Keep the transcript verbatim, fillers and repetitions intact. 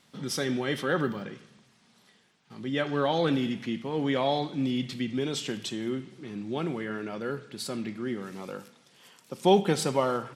the same way for everybody. Uh, but yet we're all a needy people. We all need to be ministered to in one way or another, to some degree or another. The focus of our